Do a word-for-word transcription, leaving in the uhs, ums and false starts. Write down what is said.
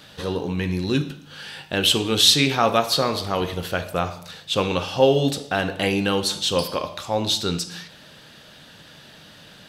A little mini loop. Um, so we're going to see how that sounds and how we can affect that. So I'm going to hold an A note, so I've got a constant.